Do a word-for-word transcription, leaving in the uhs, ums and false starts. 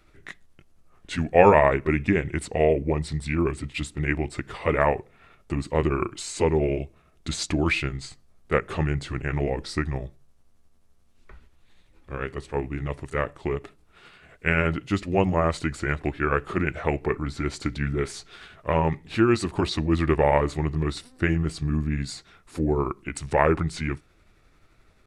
to our eye, but again, it's all ones and zeros. It's just been able to cut out those other subtle distortions that come into an analog signal. All right, that's probably enough of that clip. And just one last example here. I couldn't help but resist to do this. Um, here is, of course, The Wizard of Oz, one of the most famous movies for its vibrancy of